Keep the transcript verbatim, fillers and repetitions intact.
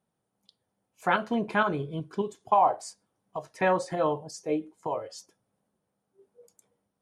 Franklin County includes parts of Tells Hill State Forest.